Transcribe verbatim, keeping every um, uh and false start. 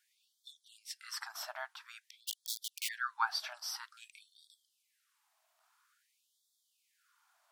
Eads is considered to be Greater Western Sydney.